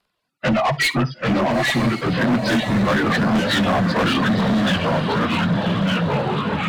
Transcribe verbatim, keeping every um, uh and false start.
Ein Abschnitt, ein Abschnitt befindet sich im bayerischen Nationalpark.